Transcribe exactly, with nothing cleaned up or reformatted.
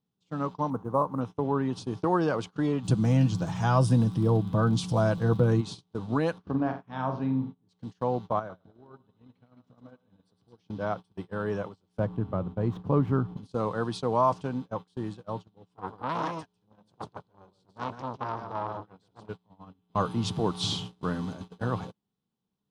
Eastern Oklahoma Development Authority. It's the authority that was created to manage the housing at the old Burns Flat Air Base. The rent from that housing is controlled by a board, the income from it, and it's apportioned out to the area that was affected by the base closure. And so every so often, Elk City is eligible for it. And that's what's on our esports room at the Arrowhead.